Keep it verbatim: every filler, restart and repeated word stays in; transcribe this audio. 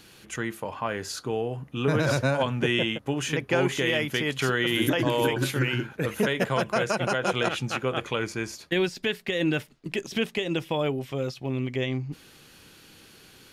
For highest score. Lewis on the bullshit board game victory, fake of, victory of Fate Conquest. Congratulations, you got the closest. It was Spiff getting the Spiff getting the firewall first one in the game.